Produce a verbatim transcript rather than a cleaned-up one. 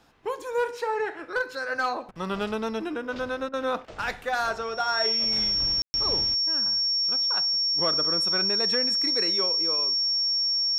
Oddio, l'arciere, l'arciere no. No, no, no, no, no, no, no, no, no, no, no, no. A caso, dai. Oh, ah, ce l'ho fatta. Guarda, per non sapere né leggere né scrivere, io, io...